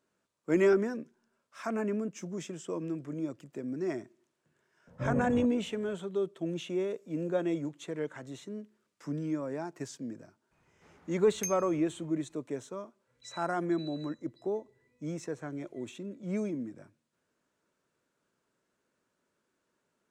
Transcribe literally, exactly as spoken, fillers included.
왜냐하면 하나님은 죽으실 수 없는 분이었기 때문에 하나님이시면서도 동시에 인간의 육체를 가지신 분이어야 됐습니다. 이것이 바로 예수 그리스도께서 사람의 몸을 입고 이 세상에 오신 이유입니다.